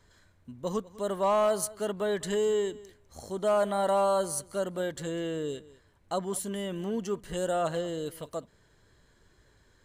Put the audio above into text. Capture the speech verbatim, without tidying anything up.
बहुत परवाज कर बैठे खुदा नाराज कर बैठे, अब उसने मुँह जो फेरा है फ़कत